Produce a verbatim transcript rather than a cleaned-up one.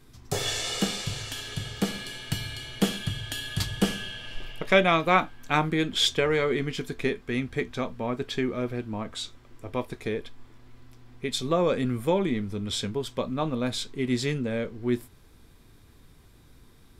Okay, now that ambient stereo image of the kit being picked up by the two overhead mics above the kit, it's lower in volume than the cymbals, but nonetheless it is in there with